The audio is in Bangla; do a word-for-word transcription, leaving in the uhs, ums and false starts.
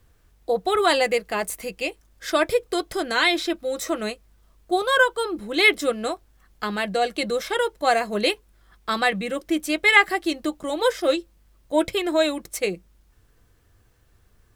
ওপরওয়ালাদের কাছ থেকে সঠিক তথ্য না এসে পৌঁছনোয় কোনওরকম ভুলের জন্য আমার দলকে দোষারোপ করা হলে আমার বিরক্তি চেপে রাখা কিন্তু ক্রমশই কঠিন হয়ে উঠছে।